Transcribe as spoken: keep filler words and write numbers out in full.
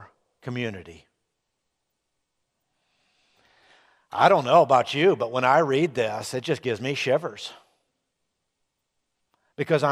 community. I don't know about you, but when I read this, it just gives me shivers. Because I'm